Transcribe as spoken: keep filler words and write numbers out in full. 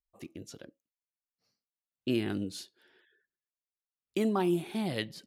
the incident. And in my head,